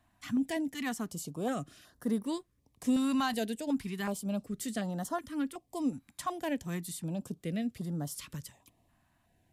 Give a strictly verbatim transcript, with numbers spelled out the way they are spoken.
잠깐 끓여서 드시고요. 그리고 그마저도 조금 비리다 하시면 고추장이나 설탕을 조금 첨가를 더해 주시면 그때는 비린 맛이 잡아져요.